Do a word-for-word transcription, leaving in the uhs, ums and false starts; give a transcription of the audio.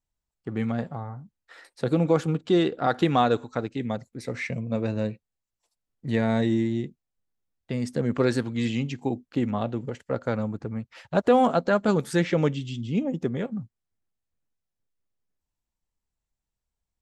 Que é bem mais. Ah. Só que eu não gosto muito que a queimada, a cocada queimada, que o pessoal chama, na verdade. E aí tem isso também. Por exemplo, guindinho de coco queimado, eu gosto pra caramba também. Até, um, até uma pergunta, você chama de dindim aí também ou não?